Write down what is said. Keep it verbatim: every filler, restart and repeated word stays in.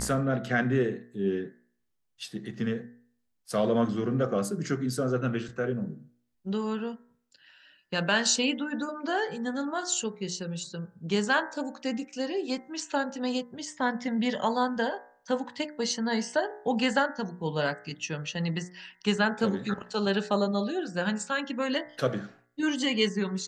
insanlar kendi e, işte etini sağlamak zorunda kalsa birçok insan zaten vejetaryen olur. Doğru. Ya ben şeyi duyduğumda inanılmaz şok yaşamıştım. Gezen tavuk dedikleri yetmiş santime yetmiş santim bir alanda tavuk tek başına ise o gezen tavuk olarak geçiyormuş. Hani biz gezen tavuk Tabii. yumurtaları falan alıyoruz ya. Hani sanki böyle Tabii. yürüce geziyormuş